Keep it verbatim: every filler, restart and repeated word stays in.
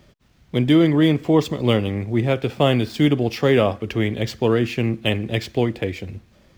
When doing reinforcement learning, we have to find a suitable trade-off between exploration and exploitation.